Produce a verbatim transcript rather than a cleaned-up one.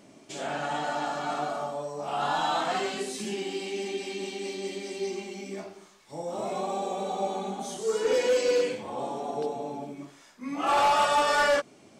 Now I see home, sweet home, my